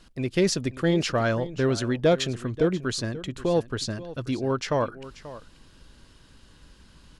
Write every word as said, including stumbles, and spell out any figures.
In the case of the Crane trial, there was a reduction from thirty percent to twelve percent of the ore charged.